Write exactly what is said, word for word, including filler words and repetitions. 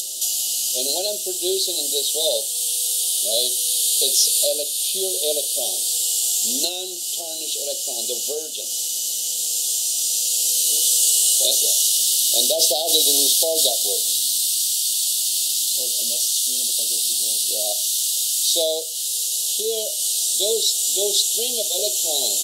And when I'm producing in this vault, right, it's ele pure electron, non-tarnished electron, the virgin. And, and that's the other the spar gap works. Starts to mess the screen up if I go too close. Yeah. So here, those those stream of electrons